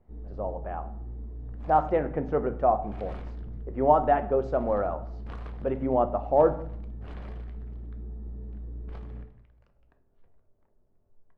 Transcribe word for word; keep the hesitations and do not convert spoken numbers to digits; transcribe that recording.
is all about. It's not standard conservative talking points. If you want that, go somewhere else. But if you want the hard